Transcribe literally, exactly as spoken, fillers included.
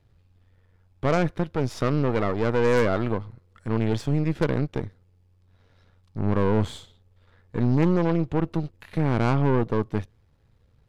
Para de estar pensando que la vida te debe algo. El universo es indiferente. Número dos. El mundo no le importa un carajo de, de,